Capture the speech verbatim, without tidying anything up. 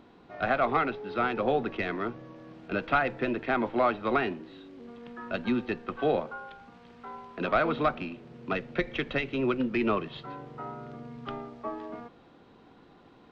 I had a harness designed to hold the camera and a tie pin to camouflage the lens. I'd used it before. And if I was lucky, my picture taking wouldn't be noticed.